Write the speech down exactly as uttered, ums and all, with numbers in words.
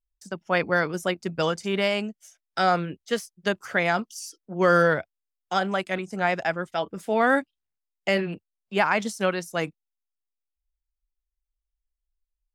to the point where it was like debilitating. Um, just the cramps were unlike anything I've ever felt before. And yeah, I just noticed like